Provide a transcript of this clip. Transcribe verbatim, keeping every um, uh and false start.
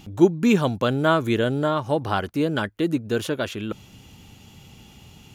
गुब्बी हंपन्ना वीरन्ना हो भारतीय नाट्य दिग्दर्शक आशिल्लो.